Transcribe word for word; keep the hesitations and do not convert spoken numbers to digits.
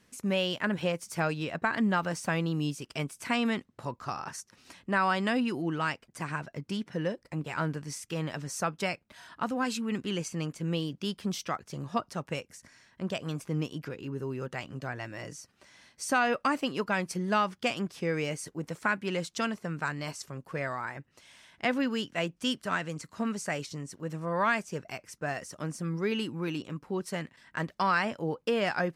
It's me, and I'm here to tell you about another Sony Music Entertainment podcast. Now, I know you all like to have a deeper look and get under the skin of a subject, otherwise you wouldn't be listening to me deconstructing hot topics and getting into the nitty-gritty with all your dating dilemmas. So I think you're going to love getting curious with the fabulous Jonathan Van Ness from Queer Eye. Every week they deep dive into conversations with a variety of experts on some really, really important and eye or ear opening